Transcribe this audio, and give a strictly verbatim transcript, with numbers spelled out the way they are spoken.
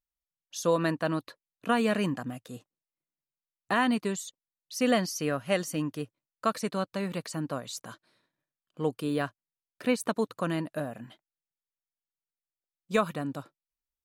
Suomentanut Raija Rintamäki. Äänitys Silensio Helsinki kaksituhattayhdeksäntoista. Lukija Krista Putkonen Örn. Johdanto.